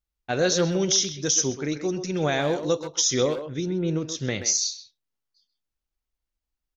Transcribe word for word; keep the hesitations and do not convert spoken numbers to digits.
Gelades amb un xic de sucre i continueu la cocció vint minuts més.